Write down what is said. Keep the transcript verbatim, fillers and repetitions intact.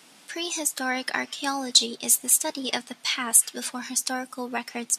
Prehistoric archaeology is the study of the past before historical records